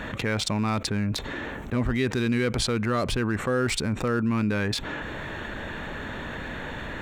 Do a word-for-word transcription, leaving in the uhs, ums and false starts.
podcast on iTunes. Don't forget that a new episode drops every first and third Mondays.